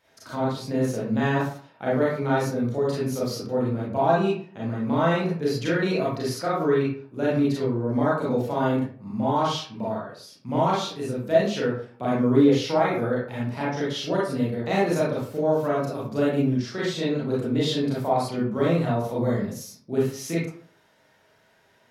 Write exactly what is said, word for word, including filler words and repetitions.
consciousness and math, I recognize the importance of supporting my body and my mind. This journey of discovery led me to a remarkable find, Mosh Bars. Mosh is a venture by Maria Shriver and Patrick Schwarzenegger and is at the forefront of blending nutrition with the mission to foster brain health awareness. With six